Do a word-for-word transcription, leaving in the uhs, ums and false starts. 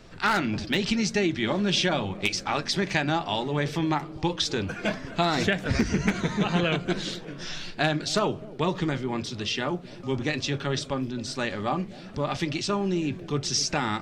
And making his debut on the show, it's Alex McKenna, all the way from Matt Buxton. Hi. Hello. Um, so, welcome everyone to the show. We'll be getting to your correspondence later on, but I think it's only good to start